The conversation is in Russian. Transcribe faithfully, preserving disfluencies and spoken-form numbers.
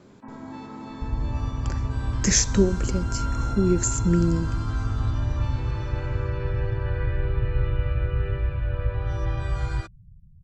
Ты что, блядь, хуев смени?